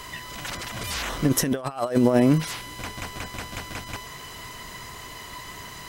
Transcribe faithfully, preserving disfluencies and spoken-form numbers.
Nintendo Hotline Bling.